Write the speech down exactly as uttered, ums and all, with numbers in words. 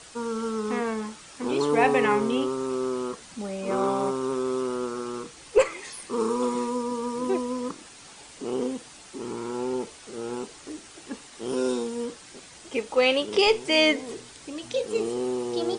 Uh, I'm just rubbing on you. Well. Give Granny kisses. Give me kisses. Give me